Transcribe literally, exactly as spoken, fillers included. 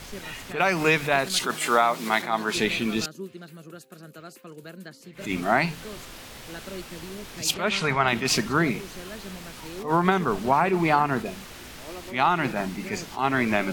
Did I live that scripture out in my conversation just theme, right? Especially when I disagree. But remember, why do we honor them? We honor them because honoring them is